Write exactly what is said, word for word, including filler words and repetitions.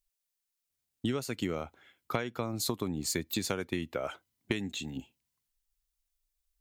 岩崎は会館外に設置されていたベンチに